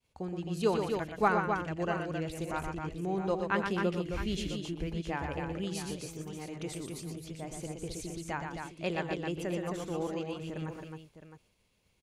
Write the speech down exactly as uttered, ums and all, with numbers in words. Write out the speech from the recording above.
condivisione tra quanti lavorano in diverse parti del mondo, anche in luoghi difficili in cui predicare è un rischio. Testimoniare Gesù significa essere perseguitati, è la bellezza del nostro ordine internazionale.